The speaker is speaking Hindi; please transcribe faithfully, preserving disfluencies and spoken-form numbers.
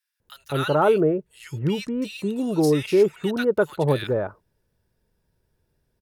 अंतराल में यूपी तीन गोल से शून्य तक पहुंच गया।